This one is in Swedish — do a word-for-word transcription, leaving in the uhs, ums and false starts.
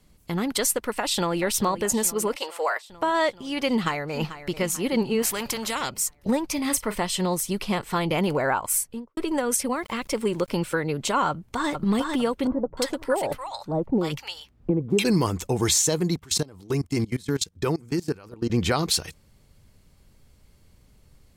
And I'm just the professional your small business was looking for. But you didn't hire me because you didn't use LinkedIn Jobs. LinkedIn has professionals you can't find anywhere else, including those who aren't actively looking for a new job, but might be open to the perfect role, like me. Like me. In a given month, over seventy percent of LinkedIn users don't visit other leading job sites.